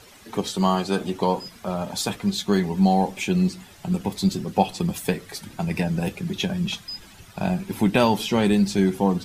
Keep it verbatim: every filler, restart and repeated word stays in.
customizer. You've got uh, a second screen with more options, and the buttons at the bottom are fixed, and again they can be changed. Uh, if we delve straight into, for